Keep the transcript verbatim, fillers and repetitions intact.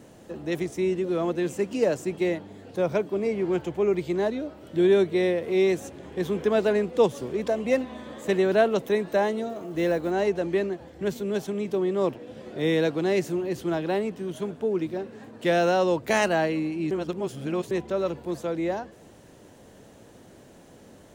déficit hídrico y vamos a tener sequía, así que trabajar con ellos, con nuestro pueblo originario, yo creo que es, es un tema talentoso. Y también celebrar los treinta años de la CONADI también no es, no es un hito menor. Eh, la CONADI es, un, es una gran institución pública que ha dado cara y, y se le ha dado la responsabilidad